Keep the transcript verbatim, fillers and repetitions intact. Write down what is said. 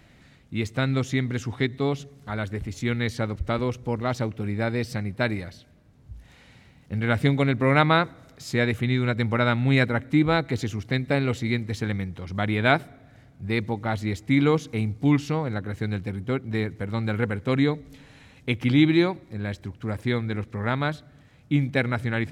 y estando siempre sujetos a las decisiones adoptadas por las autoridades sanitarias. En relación con el programa, se ha definido una temporada muy atractiva que se sustenta en los siguientes elementos: variedad de épocas y estilos e impulso en la creación del, territorio, de, perdón, del repertorio, equilibrio en la estructuración de los programas, internacionalización